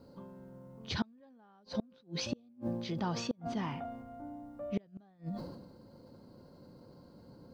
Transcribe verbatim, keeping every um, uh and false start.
承认了从祖先直到现在，人们